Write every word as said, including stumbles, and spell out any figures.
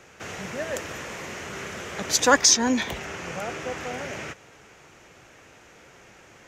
You did it. Obstruction.